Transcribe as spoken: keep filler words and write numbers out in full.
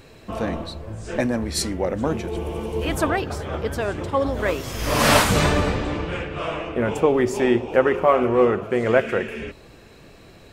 things, and then we see what emerges. It's a race. It's a total race. You know, until we see every car on the road being electric,